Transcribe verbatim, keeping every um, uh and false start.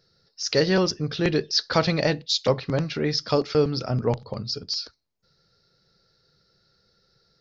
Schedules included cutting-edge documentaries, cult films, and rock concerts.